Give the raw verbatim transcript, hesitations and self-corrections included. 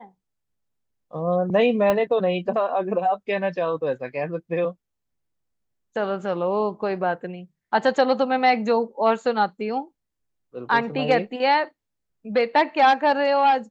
है। अ, नहीं, मैंने तो नहीं कहा। अगर आप कहना चाहो तो ऐसा कह सकते हो। चलो चलो, कोई बात नहीं। अच्छा चलो, तुम्हें मैं एक जोक और सुनाती हूँ। बिल्कुल आंटी सुनाइए। कहती है, बेटा क्या कर रहे हो आज?